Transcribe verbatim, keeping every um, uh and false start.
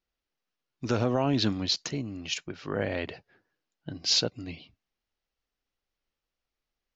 The horizon was tinged with red, and suddenly